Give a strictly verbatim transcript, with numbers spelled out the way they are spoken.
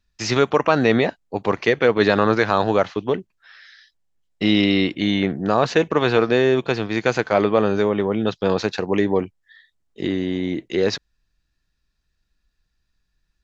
Sí, sí fue por pandemia o por qué, pero pues ya no nos dejaban jugar fútbol. Y, y no sé, el profesor de educación física sacaba los balones de voleibol y nos podíamos echar voleibol. Y, y eso.